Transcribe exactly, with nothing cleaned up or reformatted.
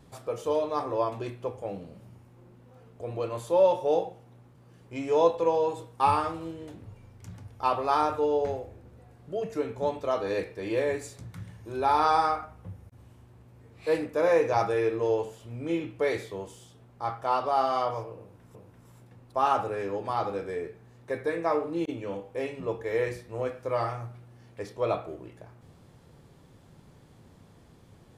Las personas lo han visto con, con buenos ojos y otros han hablado mucho en contra de este, y es la entrega de los mil pesos a cada padre o madre de, que tenga un niño en lo que es nuestra escuela pública.